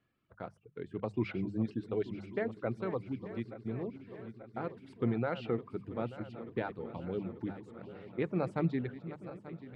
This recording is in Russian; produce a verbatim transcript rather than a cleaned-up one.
подкасты. То есть вы послушали, занесли сто восемьдесят пять, в конце у вас будет десять минут от вспоминашек двадцать пятого, по-моему, выпуска. И это на самом деле